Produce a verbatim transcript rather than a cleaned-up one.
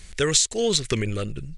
There are scores of them in London.